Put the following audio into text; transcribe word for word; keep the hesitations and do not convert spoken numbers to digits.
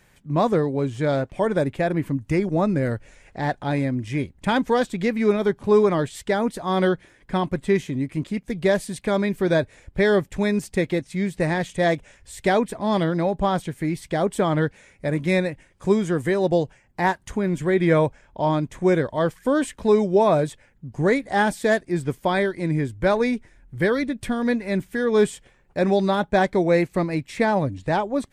mother was uh, part of that academy from day one there at I M G. Time for us to give you another clue in our Scouts Honor competition. You can keep the guesses coming for that pair of Twins tickets. Use the hashtag Scouts Honor, no apostrophe, Scouts Honor. And again, clues are available at Twins Radio on Twitter. Our first clue was, great asset is the fire in his belly, very determined and fearless, and will not back away from a challenge. That was